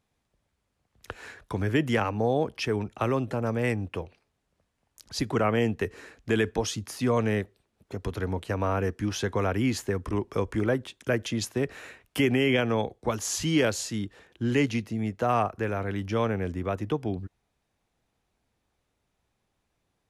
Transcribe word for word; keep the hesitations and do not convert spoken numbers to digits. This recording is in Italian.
Come vediamo, c'è un allontanamento sicuramente delle posizioni che potremmo chiamare più secolariste o più, o più laiciste, che negano qualsiasi legittimità della religione nel dibattito pubblico.